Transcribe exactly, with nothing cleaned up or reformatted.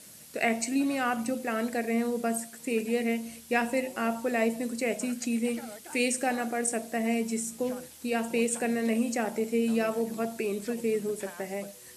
तो एक्चुअली में आप जो प्लान कर रहे हैं वो बस फेलियर है, या फिर आपको लाइफ में कुछ ऐसी चीज़ें फेस करना पड़ सकता है जिसको कि आप फेस करना नहीं चाहते थे, या वो बहुत पेनफुल फेज हो सकता है।